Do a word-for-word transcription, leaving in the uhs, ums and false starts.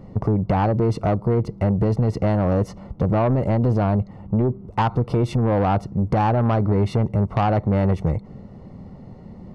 include database upgrades and business analysts, development and design, new application rollouts, data migration, and product management.